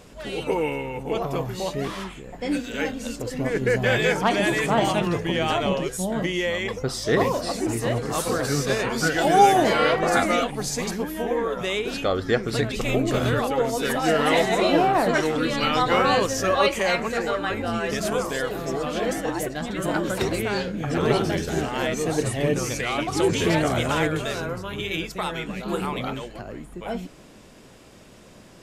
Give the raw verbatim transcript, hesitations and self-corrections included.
Whoa, what the fuck? That is, that is Marmiano's V A. Upper six. Upper six. Oh, this was the upper six before they. This guy was the upper six before. Oh, so okay, I wonder what this was their fourth. Seven heads. So he has to be higher than. He's probably like, I don't even know.